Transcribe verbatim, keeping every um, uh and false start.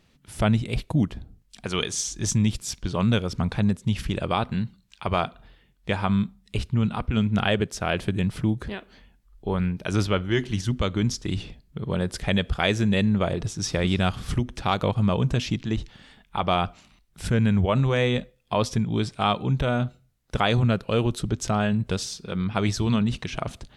fand ich echt gut. Also es ist nichts Besonderes, man kann jetzt nicht viel erwarten, aber wir haben echt nur ein Apfel und ein Ei bezahlt für den Flug. Ja. Und also es war wirklich super günstig. Wir wollen jetzt keine Preise nennen, weil das ist ja je nach Flugtag auch immer unterschiedlich. Aber für einen One-Way aus den U S A unter dreihundert Euro zu bezahlen, das ähm, habe ich so noch nicht geschafft.